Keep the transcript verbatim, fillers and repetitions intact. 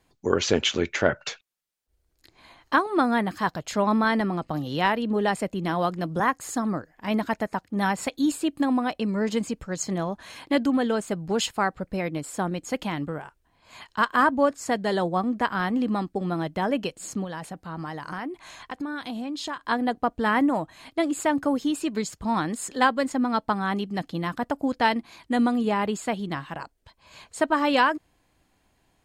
were essentially trapped. Ang mga nakakatrauma na mga pangyayari mula sa tinawag na Black Summer ay nakatatak na sa isip ng mga emergency personnel na dumalo sa Bushfire Preparedness Summit sa Canberra. Aabot sa dalawang daan limampung mga delegates mula sa pamahalaan at mga ahensya ang nagpaplano ng isang cohesive response laban sa mga panganib na kinakatakutan na mangyari sa hinaharap. Sa pahayag,